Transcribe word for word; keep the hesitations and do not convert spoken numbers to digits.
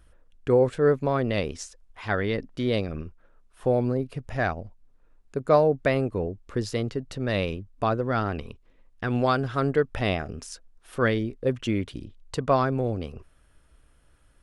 daughter of my niece, Harriet D'Enghien, formerly Capel, the gold bangle presented to me by the Rani, and one hundred pounds, free of duty, to buy mourning.